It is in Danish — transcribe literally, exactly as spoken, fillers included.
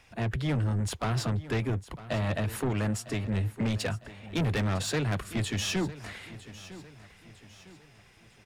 er begivenheden sparsomt dækket af, af få landsdækkende medier. En af dem er os selv her på fireogtyve syv.